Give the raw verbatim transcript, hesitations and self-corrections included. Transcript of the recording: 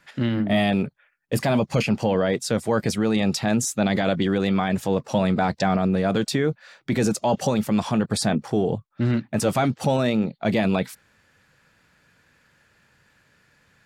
Mm. And it's kind of a push and pull, right? So if work is really intense, then I got to be really mindful of pulling back down on the other two because it's all pulling from the one hundred percent pool. Mm-hmm. And so if I'm pulling, again, like